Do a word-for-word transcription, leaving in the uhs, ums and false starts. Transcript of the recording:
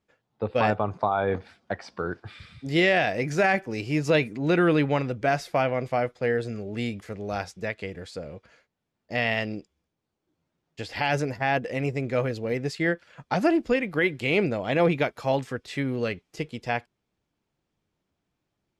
The but, five on five expert. Yeah, exactly. He's like literally one of the best five on five players in the league for the last decade or so. And just hasn't had anything go his way this year. I thought he played a great game though. I know he got called for two like ticky tack